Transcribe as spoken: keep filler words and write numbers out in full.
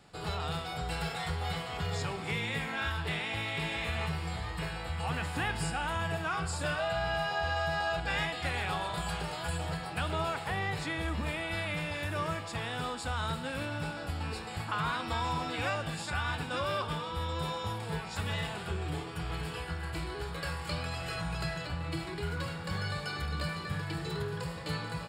So here I am on the flip side of lonesome and down. No more hands you win or tails I lose. I'm on the other side of lonesome and blue.